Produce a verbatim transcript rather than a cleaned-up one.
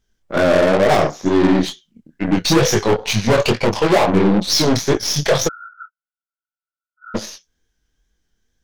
Euh, voilà, c'est le pire, c'est quand tu vois que quelqu'un te regarde. Mais si on sait, si personne